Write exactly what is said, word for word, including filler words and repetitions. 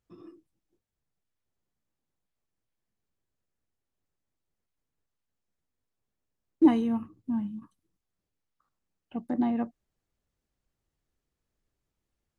ايوه، ايوه. ربنا يا رب.